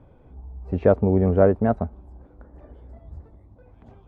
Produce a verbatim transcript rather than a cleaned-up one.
Сейчас мы будем жарить мясо.